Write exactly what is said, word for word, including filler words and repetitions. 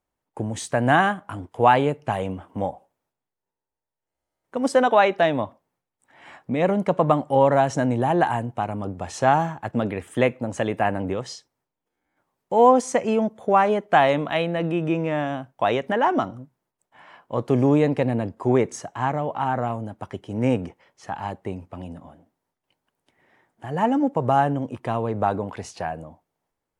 Kumusta na ang quiet time mo? Kumusta na quiet time mo? Meron ka pa bang oras na nilalaan para magbasa at mag-reflect ng salita ng Diyos? O sa iyong quiet time ay nagiging uh, quiet na lamang? O tuluyan ka na nag-quit sa araw-araw na pakikinig sa ating Panginoon? Naalala mo pa ba nung ikaw ay bagong Kristiyano?